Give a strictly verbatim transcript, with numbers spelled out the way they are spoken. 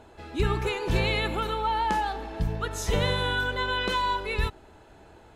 You can give her the world, but she'll never love you.